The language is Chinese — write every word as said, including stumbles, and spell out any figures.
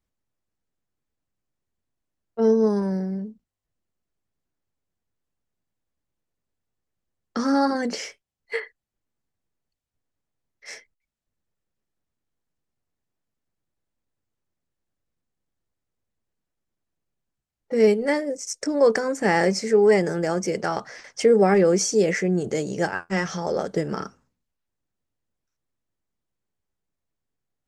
嗯，哦，这对，那通过刚才，其实我也能了解到，其实玩儿游戏也是你的一个爱好了，对吗？